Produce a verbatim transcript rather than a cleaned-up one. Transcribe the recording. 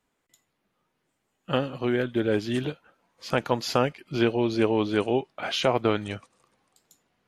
un ruelle de l'Asile, cinquante-cinq, zéro zéro zéro à Chardogne